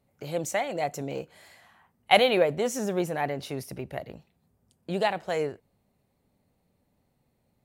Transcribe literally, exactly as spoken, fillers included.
him saying that to me. At any rate, this is the reason I didn't choose to be petty. You got to play